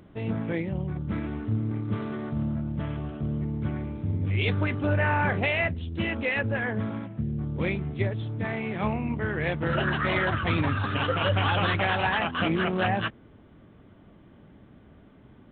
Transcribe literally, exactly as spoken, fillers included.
thrill. If we put our heads together, we just stay home forever. Dear penis, I think I like you after.